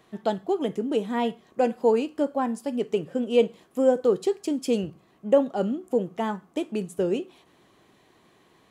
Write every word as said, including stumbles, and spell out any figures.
Toàn quốc lần thứ mười hai, Đoàn khối Cơ quan Doanh nghiệp tỉnh Hưng Yên vừa tổ chức chương trình Đông ấm vùng cao Tết biên giới